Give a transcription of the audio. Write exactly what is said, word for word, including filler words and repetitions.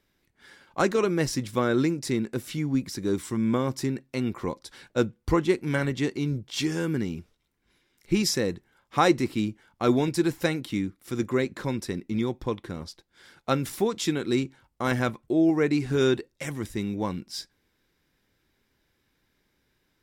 I got a message via LinkedIn a few weeks ago from Martin Enkrot, a project manager in Germany. He said, "Hi Dickie, I wanted to thank you for the great content in your podcast. Unfortunately, I have already heard everything once."